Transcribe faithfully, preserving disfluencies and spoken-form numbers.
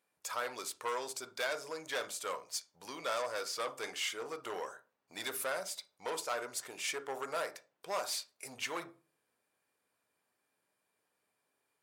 Timeless pearls to dazzling gemstones, Blue Nile has something she'll adore. Need it fast? Most items can ship overnight. Plus, enjoy